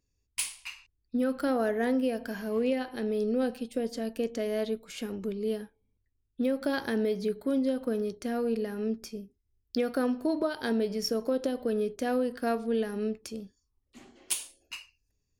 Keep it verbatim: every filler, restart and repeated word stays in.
Nyoka wa rangi ya kahawia ameinua kichwa chake tayari kushambulia. Nyoka amejikunja kwenye tawi la mti. Nyoka mkubwa amejisokota kwenye tawi kavu la mti.